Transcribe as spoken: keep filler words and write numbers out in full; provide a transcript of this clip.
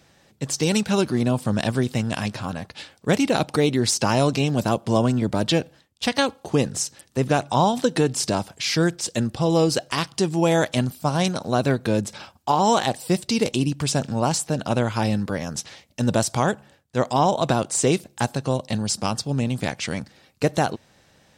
It's Danny Pellegrino from Everything Iconic. Ready to upgrade your style game without blowing your budget? Check out Quince. They've got all the good stuff, shirts and polos, activewear, and fine leather goods, all at fifty to eighty percent less than other high-end brands. And the best part? They're all about safe, ethical, and responsible manufacturing. Get that